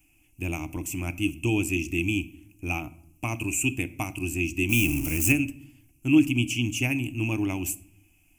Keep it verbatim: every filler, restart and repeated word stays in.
De la aproximativ douăzeci de mii la patru sute patruzeci de mii în prezent, în ultimii cinci ani numărul